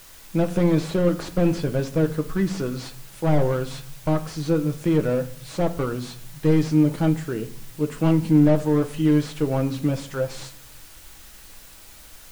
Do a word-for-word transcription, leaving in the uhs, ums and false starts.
Nothing is so expensive as their caprices, flowers, boxes at the theater, suppers, days in the country, which one can never refuse to one's mistress.